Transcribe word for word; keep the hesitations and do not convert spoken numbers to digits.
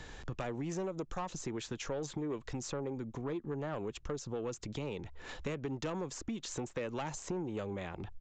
But by reason of the prophecy which the Trolls knew of concerning the great renown which Perceval was to gain, they had been dumb of speech since they had last seen the young man.